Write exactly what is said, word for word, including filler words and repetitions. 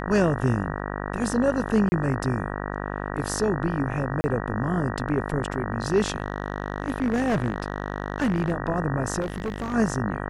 Well then, there's another thing you may do, if so be you have made up a mind to be a first-rate musician. If you haven't, I need not bother myself with advising you.